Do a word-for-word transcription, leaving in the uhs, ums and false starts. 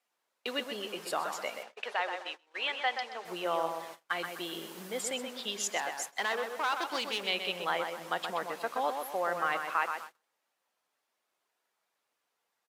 It would be exhausting because I would be reinventing the wheel, I'd be missing key steps, and I would probably be making life much more difficult for my podcast.